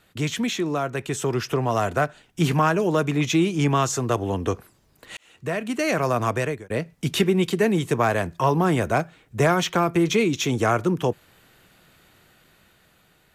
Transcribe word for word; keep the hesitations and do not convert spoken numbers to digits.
geçmiş yıllardaki soruşturmalarda ihmali olabileceği imasında bulundu. Dergide yer alan habere göre iki bin ikiden itibaren Almanya'da D H K P C için yardım toplanan